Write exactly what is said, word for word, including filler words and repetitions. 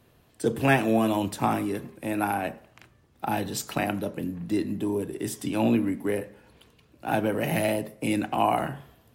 to plant one on Tanya, and I I just clammed up and didn't do it. It's the only regret I've ever had in our